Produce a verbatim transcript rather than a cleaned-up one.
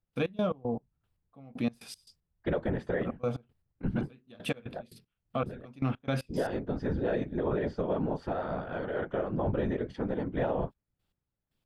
¿Estrella o cómo piensas Creo que en que lo Estrella. puede hacer? Ujú. Estrella, ya, chévere, Ya, listo. Ahora sí, dale. continúa. Ya, Gracias. entonces ya, y luego de eso vamos a agregar, claro, nombre y dirección del empleado.